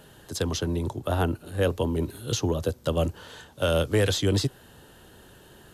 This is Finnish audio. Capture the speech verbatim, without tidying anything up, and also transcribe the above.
semmoisen niin kuin vähän helpommin sulatettavan ö, version. Niin sit